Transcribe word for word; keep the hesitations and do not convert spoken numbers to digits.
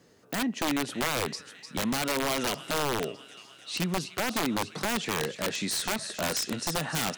and Julia's words, "Your mother was a fool." She was bubbling with pleasure as she swept us into the house